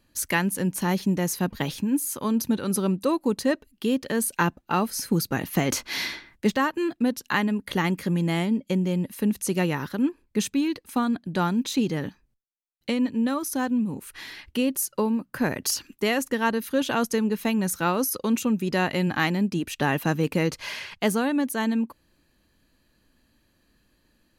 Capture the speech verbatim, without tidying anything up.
Ist ganz im Zeichen des Verbrechens und mit unserem Doku-Tipp geht es ab aufs Fußballfeld. Wir starten mit einem Kleinkriminellen in den fünfziger Jahren, gespielt von Don Cheadle. In No Sudden Move geht's um Kurt. Der ist gerade frisch aus dem Gefängnis raus und schon wieder in einen Diebstahl verwickelt. Er soll mit seinem